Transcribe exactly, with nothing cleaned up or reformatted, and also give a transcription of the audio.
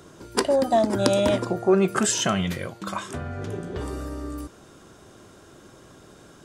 そうだね。ここにクッション入れようか。